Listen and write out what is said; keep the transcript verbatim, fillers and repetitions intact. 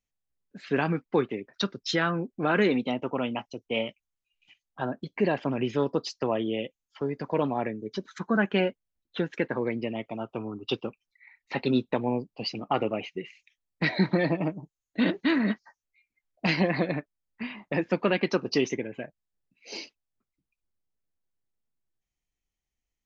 スラムっぽいというか、ちょっと治安悪いみたいなところになっちゃって、あの、いくらそのリゾート地とはいえ、そういうところもあるんで、ちょっとそこだけ気をつけた方がいいんじゃないかなと思うんで、ちょっと先に言ったものとしてのアドバイスです。そこだけちょっと注意してください。